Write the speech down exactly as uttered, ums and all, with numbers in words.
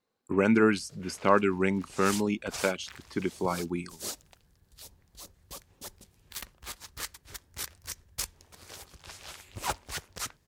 renders the starter ring firmly attached to the flywheel.